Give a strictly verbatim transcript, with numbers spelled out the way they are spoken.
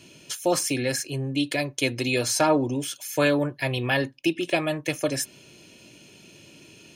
Fósiles indican que "Dryosaurus" fue un animal típicamente forestal.